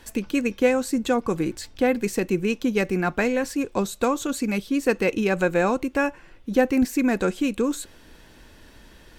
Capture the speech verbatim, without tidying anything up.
Αστική δικαίωση Τζόκοβιτς κέρδισε τη δίκη για την απέλαση, ωστόσο συνεχίζεται η αβεβαιότητα για την συμμετοχή τους